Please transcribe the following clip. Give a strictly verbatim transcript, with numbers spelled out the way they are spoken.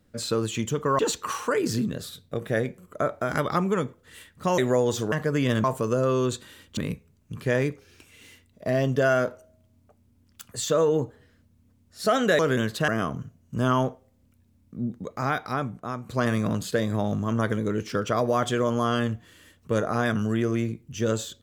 so that she took her off. Just craziness, okay? Uh, I, I'm going to call it rolls the back of the end off of those to me, okay? And uh, so Sunday, I put an attack around. Now, I, I'm, I'm planning on staying home. I'm not going to go to church. I'll watch it online, but I am really just